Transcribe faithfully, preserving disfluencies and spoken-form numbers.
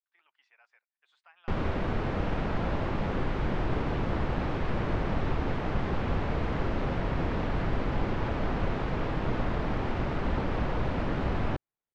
Lo quisiera hacer. Eso está en